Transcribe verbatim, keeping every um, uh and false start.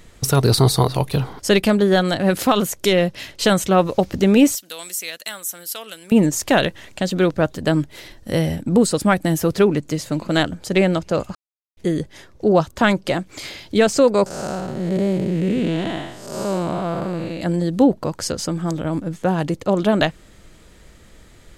Stadgas och sådana saker. Så det kan bli en, en falsk eh, känsla av optimism då om vi ser att ensamhushållen minskar. Kanske beror på att den eh, bostadsmarknaden är så otroligt dysfunktionell. Så det är något att i åtanke. Jag såg också en ny bok också som handlar om värdigt åldrande.